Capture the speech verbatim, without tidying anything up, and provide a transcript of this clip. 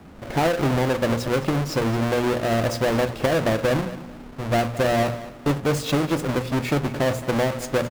Apparently none of them is working, so you may uh, as well not care about them. But uh, if this changes in the future because the mods get